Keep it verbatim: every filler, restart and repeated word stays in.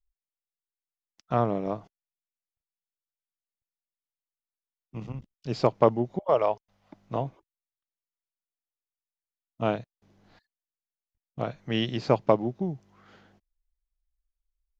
Ah là là. Mhm. Il sort pas beaucoup alors, non? Ouais, ouais. Mais il sort pas beaucoup.